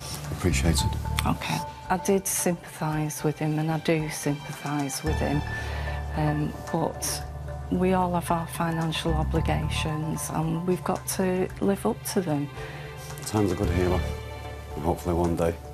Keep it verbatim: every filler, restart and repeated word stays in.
Appreciated. OK. I did sympathise with him, and I do sympathise with him, um, but we all have our financial obligations and we've got to live up to them. Time's a good healer, and hopefully one day